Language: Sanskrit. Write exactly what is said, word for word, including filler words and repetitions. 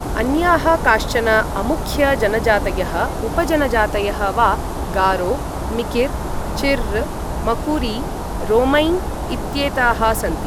अन्याः काश्चन अमुख्य जनजातयः उपजनजातयः वा गारो, मिकिर्, चिर्, मकुरी, रोमैन् इत्येताः सन्ति।